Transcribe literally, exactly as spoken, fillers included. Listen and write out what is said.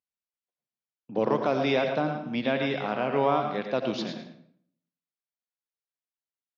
Borrokaldi hartan mirari arraroa gertatu zen.